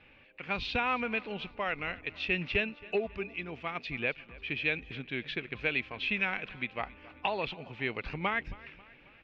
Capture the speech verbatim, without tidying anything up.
We gaan samen met onze partner het Shenzhen Open Innovatie Lab. Shenzhen is natuurlijk Silicon Valley van China, het gebied waar alles ongeveer wordt gemaakt.